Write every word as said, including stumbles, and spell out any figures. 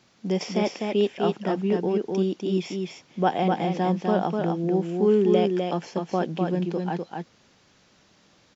The sad fate of W O T is but an example of the woeful lack of support given to